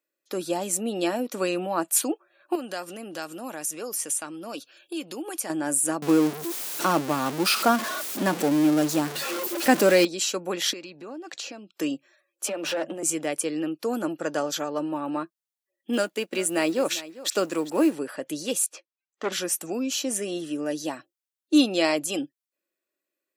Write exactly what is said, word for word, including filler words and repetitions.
что я изменяю твоему отцу? Он давным-давно развелся со мной и думать о нас забыл. А бабушка, напомнила я, которая еще больше ребенок, чем ты, тем же назидательным тоном продолжала мама. Но ты признаешь, что другой выход есть, торжествующе заявила я. И не один.